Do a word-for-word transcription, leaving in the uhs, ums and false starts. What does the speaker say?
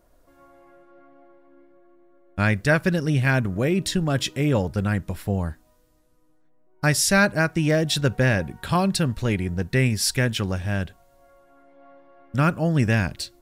I definitely had way too much ale the night before. I sat at the edge of the bed, contemplating the day's schedule ahead. Not only that,